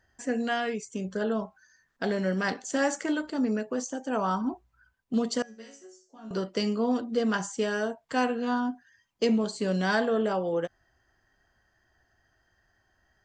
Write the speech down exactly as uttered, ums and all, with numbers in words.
hacer nada distinto a lo, a lo normal. ¿Sabes qué es lo que a mí me cuesta trabajo? Muchas veces cuando tengo demasiada carga emocional o laboral,